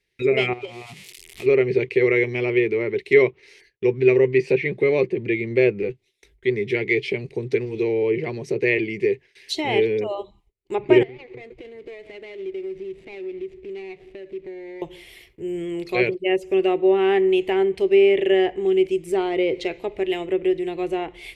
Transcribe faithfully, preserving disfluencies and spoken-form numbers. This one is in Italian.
Allora allora mi sa che è ora che me la vedo, eh, perché io l'ho l'avrò vista cinque volte Breaking Bad, quindi già che c'è un contenuto, diciamo, satellite, eh, Certo, ma poi non è un contenuto satellite così, sai, quegli spin-off tipo mm, cose certo, che escono dopo anni tanto per monetizzare, cioè qua parliamo proprio di una cosa.